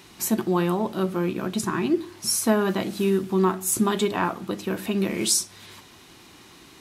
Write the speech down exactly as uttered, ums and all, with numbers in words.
some oil over your design so that you will not smudge it out with your fingers.